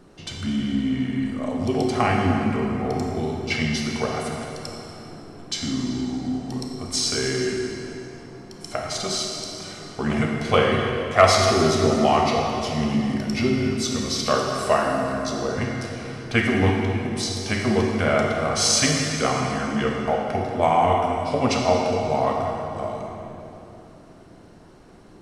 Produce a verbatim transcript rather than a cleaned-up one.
to be a little tiny window mode. We'll change the graphic to, let's say, fastest. We're going to hit play. Castasister is going to launch up its Unity engine. It's going to start firing things away. Take a look, oops, take a look at uh, sync down here. We have output log, a whole bunch of output log